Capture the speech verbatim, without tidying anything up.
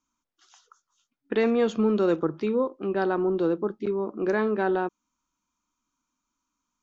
Premios Mundo Deportivo, Gala Mundo Deportivo, Gran Gala.